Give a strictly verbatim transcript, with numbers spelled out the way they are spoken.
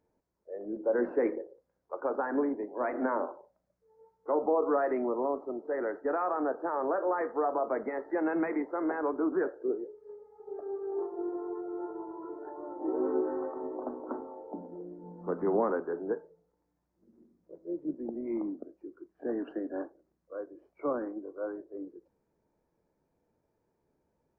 And you better shake it, because I'm leaving right now. Go boat riding with lonesome sailors. Get out on the town. Let life rub up against you, and then maybe some man will do this to you. What you wanted, didn't it? What made you believe that you could save Saint Anthony by destroying the very thing that...